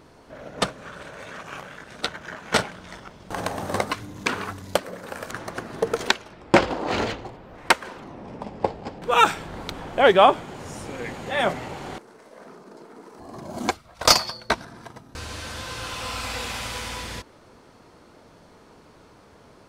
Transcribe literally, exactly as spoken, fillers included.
Ah, there we go. Sick. Damn.